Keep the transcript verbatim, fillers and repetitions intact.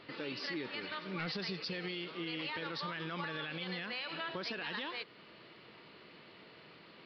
treinta y siete. No sé si Chevy y Pedro saben el nombre de la niña. ¿Puede ser Aya?